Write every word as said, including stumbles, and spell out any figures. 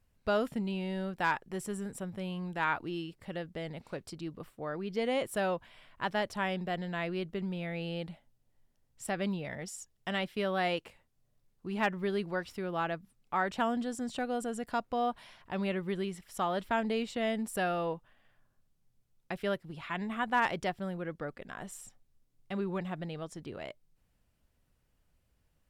both knew that this isn't something that we could have been equipped to do before we did it. So at that time, Ben and I, we had been married seven years. And I feel like we had really worked through a lot of our challenges and struggles as a couple. And we had a really solid foundation. So I feel like if we hadn't had that, it definitely would have broken us. And we wouldn't have been able to do it.